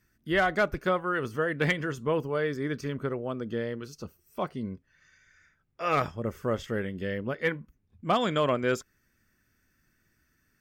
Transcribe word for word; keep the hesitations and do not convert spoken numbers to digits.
Yeah, I got the cover. It was very dangerous both ways. Either team could have won the game. It was just a fucking, ugh, what a frustrating game. Like, and my only note on this,